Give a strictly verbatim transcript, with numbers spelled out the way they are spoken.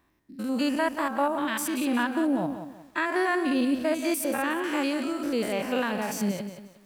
दुगैग्रा टाबआव मासे बेमा दङ आरो आं बेनिफ्राय जेसेबां हायो गोख्रै रायखांलांगासिनो